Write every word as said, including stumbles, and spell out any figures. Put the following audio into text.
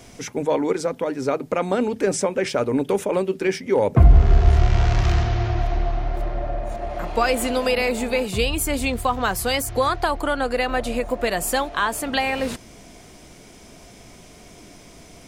com valores atualizados para manutenção da estrada. Eu não estou falando do trecho de obra. Após inúmeras divergências de informações quanto ao cronograma de recuperação, a Assembleia Legislativa